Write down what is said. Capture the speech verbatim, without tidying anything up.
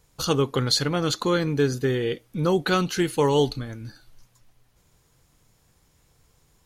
Ha trabajado con los hermanos Coen desde No Country for Old Men.